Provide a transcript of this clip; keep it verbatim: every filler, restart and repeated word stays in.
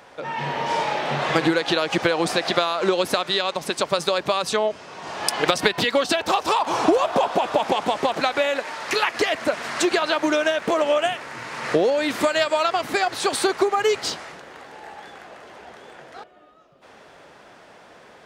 Magnoula qui la récupère, Rousselet qui va le resservir dans cette surface de réparation. Il va se mettre pied gauche, tête rentrant. Hop, hop, hop, hop, hop, hop, hop, la belle claquette du gardien boulonnais, Paul Rollet. Oh, il fallait avoir la main ferme sur ce coup, Malik.